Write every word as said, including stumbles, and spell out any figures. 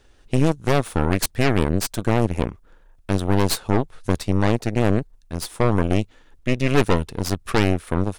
He had therefore experience to guide him, as well as hope that he might again, as formerly, be delivered as a prey from the